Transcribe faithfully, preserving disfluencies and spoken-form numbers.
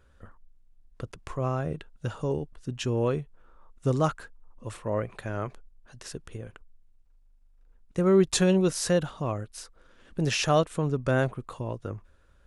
But the pride, the hope, the joy, the luck of Roaring Camp had disappeared. They were returning with sad hearts when the shout from the bank recalled them.